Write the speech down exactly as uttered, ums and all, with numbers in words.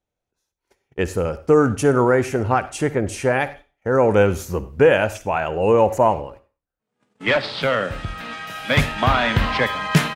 It's a third generation hot chicken shack, heralded as the best by a loyal following. Yes, sir. Make mine chicken.